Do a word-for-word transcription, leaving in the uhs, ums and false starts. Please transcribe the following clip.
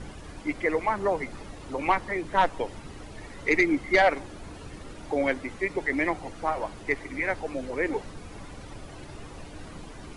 y que lo más lógico, lo más sensato era iniciar con el distrito que menos costaba, que sirviera como modelo